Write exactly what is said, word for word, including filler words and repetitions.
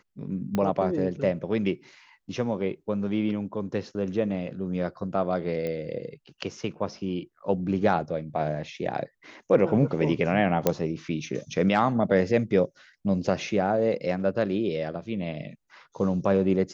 buona parte del tempo, quindi diciamo che quando vivi in un contesto del genere, lui mi raccontava che, che sei quasi obbligato a imparare a sciare. Poi comunque vedi che non è una cosa difficile. Cioè mia mamma per esempio non sa sciare, è andata lì e alla fine con un paio di lezioni